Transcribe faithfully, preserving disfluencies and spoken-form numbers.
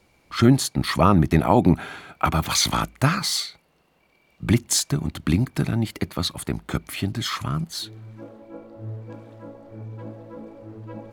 schönsten Schwan mit den Augen. Aber was war das? Blitzte und blinkte da nicht etwas auf dem Köpfchen des Schwans?